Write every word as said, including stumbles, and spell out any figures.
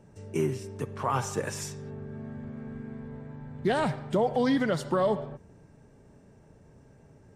is the process. Yeah, don't believe in us, bro.